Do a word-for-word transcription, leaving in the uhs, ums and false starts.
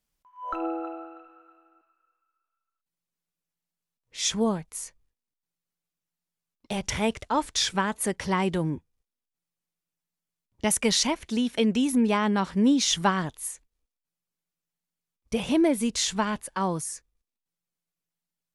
Schwarz. Er trägt oft schwarze Kleidung. Das Geschäft lief in diesem Jahr noch nie schwarz. Der Himmel sieht schwarz aus.